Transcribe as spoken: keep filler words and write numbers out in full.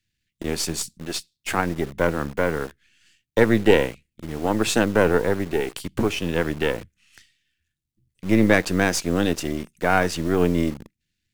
You know, it's just, just trying to get better and better every day. You know, one percent better every day. Keep pushing it every day. Getting back to masculinity, guys, you really need